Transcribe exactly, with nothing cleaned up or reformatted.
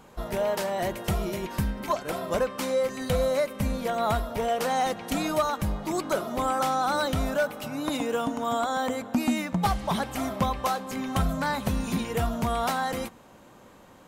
करती बरबर बेले दिया करती वा दूध मलाई रखी रमार की बाबा जी बाबा जी मन नहीं रमार।